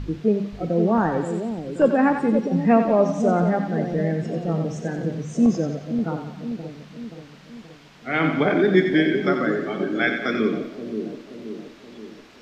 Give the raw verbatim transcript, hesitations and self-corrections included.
to think otherwise. So perhaps you can help us uh, help Nigerians better understand the season of Kafan. Um, well, let me start by on the lighter note.